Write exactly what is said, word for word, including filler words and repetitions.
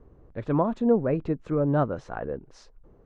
Doctor Martineau waited through another silence.